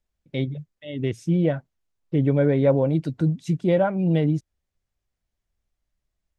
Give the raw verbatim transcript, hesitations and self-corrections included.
Ella me decía que yo me veía bonito. Tú siquiera me dices,